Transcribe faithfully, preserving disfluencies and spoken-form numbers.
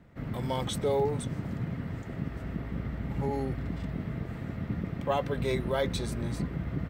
amongst those who propagate righteousness